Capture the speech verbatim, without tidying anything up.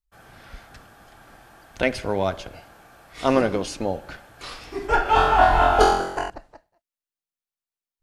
Thanks for watching. I'm gonna go smoke.